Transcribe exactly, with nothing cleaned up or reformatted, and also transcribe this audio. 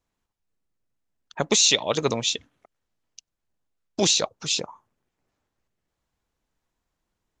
还不小，这个东西不小不小。